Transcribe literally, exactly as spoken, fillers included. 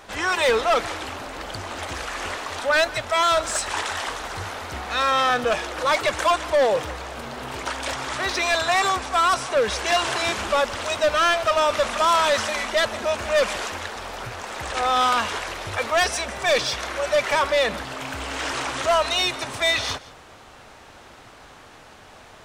Beauty, look! twenty pounds and like a football. Fishing a little faster, still deep, but with an angle on the fly so you get a good drift. Uh, aggressive fish when they come in. So need to fish